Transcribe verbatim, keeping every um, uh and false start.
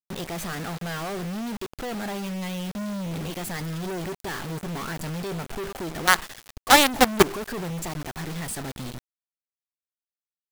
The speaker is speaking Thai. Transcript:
เอกสารออกมาว่าวันนี้มีเพิ่มอะไรยังไงเป็นเอกสารนี้เลยหรือเปล่าคุณหมออาจจะไม่ได้มาพูดคุยแต่ว่าก็ยังคงอยู่ก็คือวันจันทร์กับพฤหัสบดี